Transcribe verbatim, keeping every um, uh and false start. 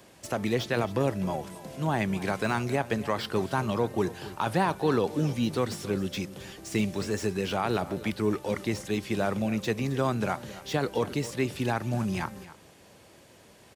Stabilește la Bournemouth. Nu a emigrat în Anglia pentru a-și căuta norocul. Avea acolo un viitor strălucit. Se impusese deja la pupitrul Orchestrei Filarmonice din Londra și al Orchestrei Filarmonia.